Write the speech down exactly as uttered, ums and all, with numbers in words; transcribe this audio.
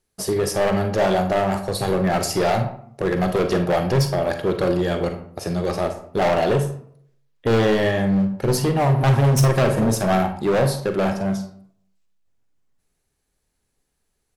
Así que seguramente adelantaron unas cosas en la universidad, porque no tuve tiempo antes, ahora estuve todo el día, bueno, haciendo cosas laborales. Eh, pero sí, no, más bien cerca del fin de semana. ¿Y vos qué planes tenés?